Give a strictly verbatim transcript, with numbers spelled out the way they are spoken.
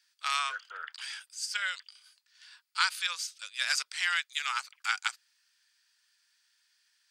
Um, yes, sir. Sir, I feel, as a parent, you know, I, I, I